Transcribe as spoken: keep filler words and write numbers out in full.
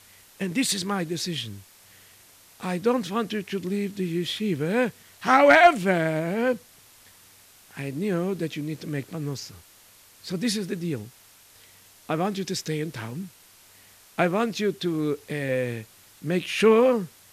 And this is my decision. I don't want you to leave the yeshiva. However, I knew that you need to make parnasa. So this is the deal. I want you to stay in town. I want you to uh, make sure